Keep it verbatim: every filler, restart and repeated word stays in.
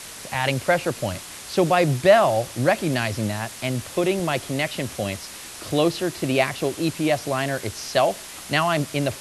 adding pressure point. So by Bell recognizing that and putting my connection points closer to the actual E P S liner itself, now I'm in the